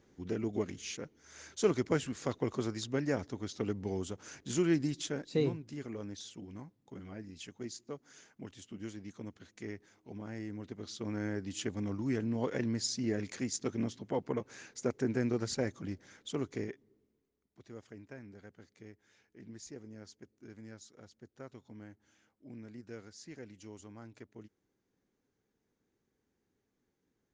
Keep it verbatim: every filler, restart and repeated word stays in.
lo guarisce, solo che poi fa qualcosa di sbagliato questo lebbroso. Gesù gli dice sì. non dirlo a nessuno. Come mai gli dice questo? Molti studiosi dicono perché ormai molte persone dicevano lui è il, nuovo, è il Messia, è il Cristo che il nostro popolo sta attendendo da secoli, solo che poteva fraintendere, perché il Messia veniva, aspett- veniva aspettato come un leader sì religioso ma anche politico.